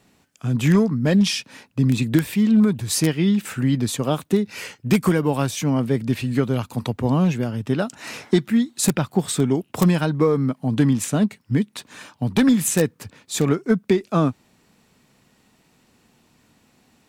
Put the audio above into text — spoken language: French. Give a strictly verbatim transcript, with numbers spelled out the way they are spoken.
Un duo, Mensch, des musiques de films, de séries, fluides sur Arte, des collaborations avec des figures de l'art contemporain, je vais arrêter là. Et puis, ce parcours solo, premier album en deux mille cinq, Mut, en deux mille sept, sur le E P un,